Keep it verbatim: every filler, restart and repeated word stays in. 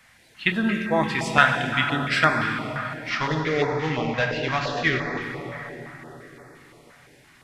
He didn't want his hand to begin trembling, showing the old woman that he was fearful.